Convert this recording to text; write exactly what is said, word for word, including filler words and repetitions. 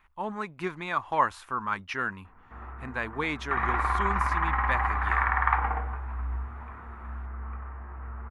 Only give me a horse for my journey, and I wager you'll soon see me back again.